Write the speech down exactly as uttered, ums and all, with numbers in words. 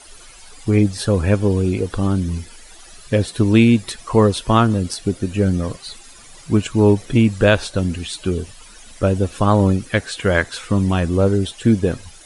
weighed so heavily upon me as to lead to correspondence with the generals, which will be best understood by the following extracts from my letters to them.